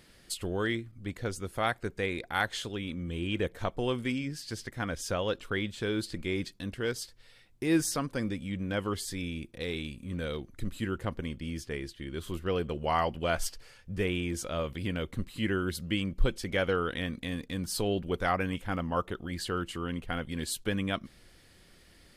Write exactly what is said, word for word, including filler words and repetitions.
story, because the fact that they actually made a couple of these just to kind of sell at trade shows to gauge interest is something that you never see a, you know, computer company these days do. This was really the Wild West days of, you know, computers being put together and, and, and sold without any kind of market research or any kind of, you know, spinning up